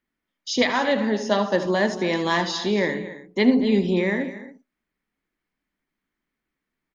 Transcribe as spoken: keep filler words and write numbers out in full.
She outed herself as lesbian last year, didn't you hear?